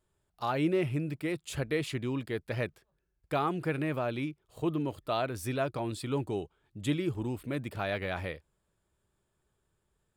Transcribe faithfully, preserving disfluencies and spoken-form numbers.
آئین ہند کے چھٹے شیڈول کے تحت کام کرنے والی خود مختار ضلع کونسلوں کو جلی حروف میں دکھایا گیا ہے۔